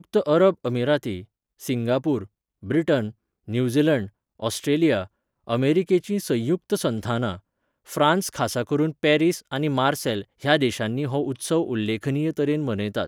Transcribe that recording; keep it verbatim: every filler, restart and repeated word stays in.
संयुक्त अरब अमिराती, Singapore, Britain, New Zealand, Australia, अमेरिकेचीं संयुक्त संथानां, फ्रांस खासा करून पॅरिस आनी मार्सेल ह्या देशांनी हो उत्सव उल्लेखनीय तरेन मनयतात.